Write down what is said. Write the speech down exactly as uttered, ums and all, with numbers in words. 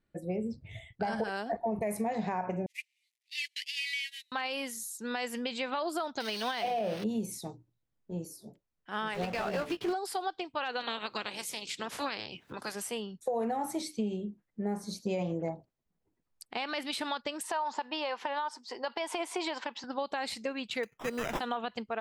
às vezes, da coisa que acontece mais rápido. Mas, mas medievalzão também, não é? É, isso, isso. Ah, legal. Eu vi que lançou uma temporada nova agora, recente, não foi? Uma coisa assim? Foi, não assisti, não assisti ainda. É, mas me chamou atenção, sabia? Eu falei, nossa, eu pensei esses dias, eu falei, preciso voltar a assistir The Witcher, porque essa nova temporada